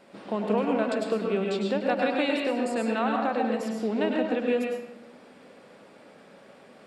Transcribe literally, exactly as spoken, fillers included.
controlul acestor biocide, dar cred că este un semnal care ne spune că trebuie